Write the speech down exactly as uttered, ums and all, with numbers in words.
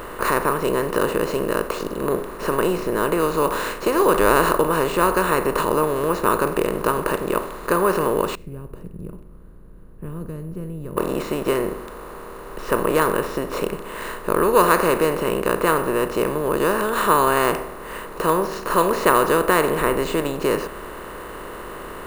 开放性跟哲学性的题目。什么意思呢？例如说，其实我觉得我们很需要跟孩子讨论，我们为什么要跟别人当朋友，跟为什么我需要朋友，然后跟建立友谊是一件什么样的事情。如果它可以变成一个这样子的节目，我觉得很好哎、欸。从从小就带领孩子去理解